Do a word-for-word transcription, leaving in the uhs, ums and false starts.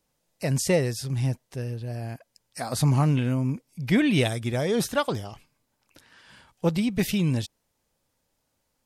en serie som heter, ja, som handler om gulljägare i Australia. Og de befinner